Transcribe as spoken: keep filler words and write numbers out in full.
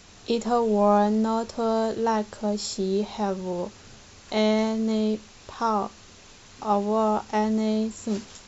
It was not like she had any power over anything.